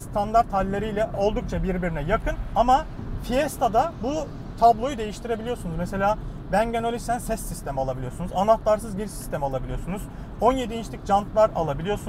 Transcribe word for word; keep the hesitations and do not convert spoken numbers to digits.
standart halleriyle oldukça birbirine yakın ama Fiesta'da bu tabloyu değiştirebiliyorsunuz. Mesela Bang and Olufsen ses sistemi alabiliyorsunuz. Anahtarsız giriş sistemi alabiliyorsunuz. on yedi inçlik jantlar alabiliyorsunuz.